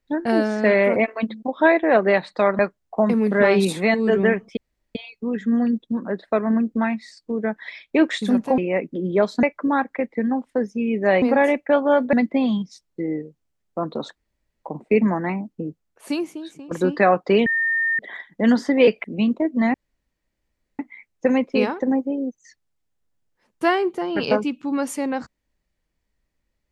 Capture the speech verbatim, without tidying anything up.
Ah, isso Ah, é, pronto, é muito porreiro. Aliás, torna a é muito compra mais e venda de seguro. artigos muito, de forma muito mais segura. Eu costumo Exatamente. comprar, e eles são tech market, eu não fazia ideia. Comprar é pela, também tem isso de, pronto, eles confirmam, né? E Sim, sim, se o sim, produto sim. é autêntico. Eu não sabia que Vinted, né? Também tem, Yeah. também tem isso. Tem, Por tem. É acaso, tipo uma cena